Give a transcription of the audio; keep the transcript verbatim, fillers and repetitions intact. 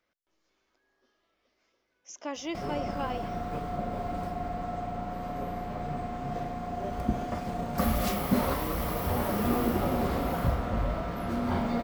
скажи хай хай